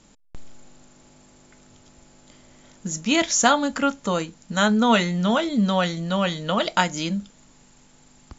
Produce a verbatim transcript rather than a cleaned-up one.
сбер самый крутой на ноль ноль ноль ноль ноль один